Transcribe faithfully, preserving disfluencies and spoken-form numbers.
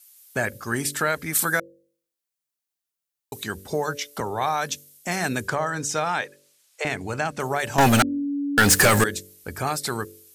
That grease trap you forgot? Your porch, garage, and the car inside. And without the right home and insurance coverage, the cost to repair